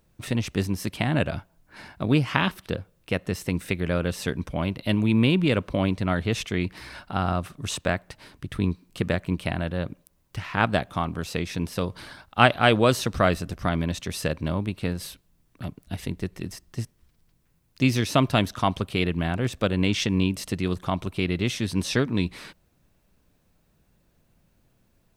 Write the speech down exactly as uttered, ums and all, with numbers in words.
Unfinished Business of Canada. Uh, we have to get this thing figured out at a certain point, and we may be at a point in our history of respect between Quebec and Canada to have that conversation. So I, I was surprised that the Prime Minister said no, because um, I think that it's, this, these are sometimes complicated matters, but a nation needs to deal with complicated issues, and certainly